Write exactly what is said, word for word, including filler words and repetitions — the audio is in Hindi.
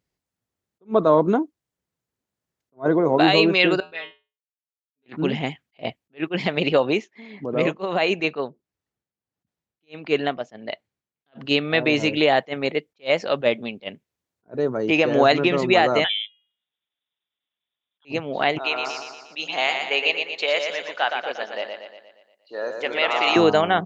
तुम बताओ अपना? तुम्हारी कोई हॉबीज़ भाई हॉबीज़ मेरे को कोई? तो बैट बिल्कुल हुँ? है, है, बिल्कुल है मेरी हॉबीज़। मेरे बताओ। को भाई देखो गेम खेलना पसंद है। अब गेम में हाय, हाय! बेसिकली आते हैं मेरे चेस और बैडमिंटन। अरे भाई ठीक है, चेस मोबाइल में गेम्स तो भी मज़ा आते हैं। ठीक है, मोबाइल गेम्स भी हैं, लेकिन चेस मेरे को काफ़ी पसंद है। चेस जब मैं फ्री होता हूँ ना